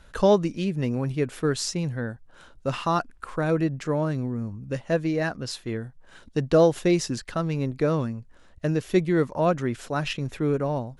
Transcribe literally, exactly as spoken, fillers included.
Called the evening when he had first seen her, the hot, crowded drawing-room, the heavy atmosphere, the dull faces coming and going, and the figure of Audrey flashing through it all.